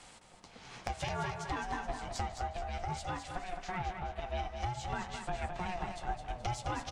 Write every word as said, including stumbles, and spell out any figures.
This much for your private. This much for your private. This much.